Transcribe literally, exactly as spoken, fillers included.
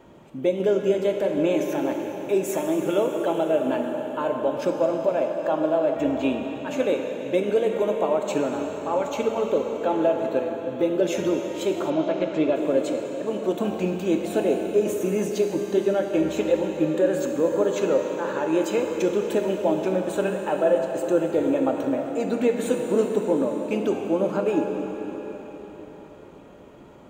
বেঙ্গল দিয়ে যায় তার মেয়ে সানাকে। এই সানাই হলো কামালার নানি, আর বংশ পরম্পরায় কামলাও একজন জিন। আসলে বেঙ্গলের কোনো পাওয়ার ছিল না, পাওয়ার ছিল মূলত কামলার ভিতরে। বেঙ্গল শুধু সেই ক্ষমতাকে ট্রিগার করেছে এবং প্রথম তিনটি এপিসোডে এই সিরিজ যে উত্তেজনা, টেনশন এবং ইন্টারেস্ট গ্রো করেছিল তা হারিয়েছে চতুর্থ এবং পঞ্চম এপিসোডের অ্যাভারেজ স্টোরি টেলিংয়ের মাধ্যমে। এই দুটো এপিসোড গুরুত্বপূর্ণ কিন্তু কোনোভাবেই